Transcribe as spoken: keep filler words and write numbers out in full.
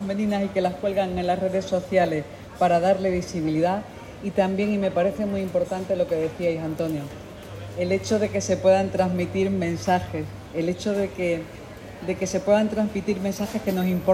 femeninas y que las cuelgan en las redes sociales para darle visibilidad. Y también, y me parece muy importante lo que decíais, Antonio, el hecho de que se puedan transmitir mensajes, el hecho de que, de que se puedan transmitir mensajes que nos importan.